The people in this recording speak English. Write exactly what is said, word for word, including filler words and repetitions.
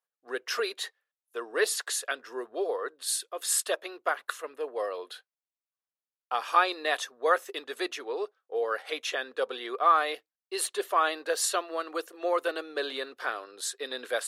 Retreat, the risks and rewards of stepping back from the world. A high net worth individual, or H N W I, is defined as someone with more than a million pounds in investment.